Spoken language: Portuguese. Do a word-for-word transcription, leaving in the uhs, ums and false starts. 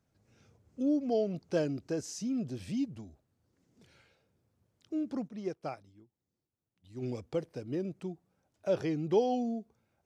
o montante assim devido. Um proprietário de um apartamento arrendou-o